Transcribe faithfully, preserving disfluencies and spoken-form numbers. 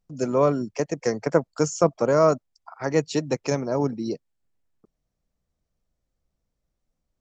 اللي هو الكاتب كان كتب قصة بطريقة حاجة تشدك كده من أول دقيقة.